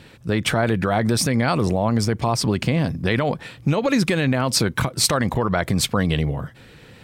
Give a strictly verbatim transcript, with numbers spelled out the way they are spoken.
they try to drag this thing out as long as they possibly can. They don't. Nobody's going to announce a starting quarterback in spring anymore.